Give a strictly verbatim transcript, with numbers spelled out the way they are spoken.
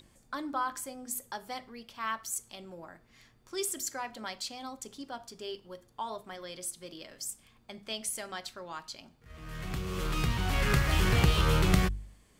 unboxings, event recaps, and more. Please subscribe to my channel to keep up to date with all of my latest videos. And thanks so much for watching.